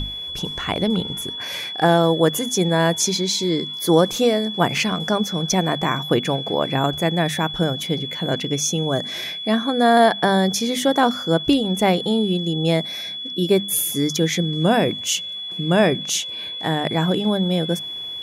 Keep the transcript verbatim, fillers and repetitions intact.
品牌的名字。呃，我自己呢，其实是昨天晚上刚从加拿大回中国，然后在那儿刷朋友圈就看到这个新闻。然后呢，嗯、呃，其实说到合并，在英语里面一个词就是 merge，merge， 呃，然后英文里面有个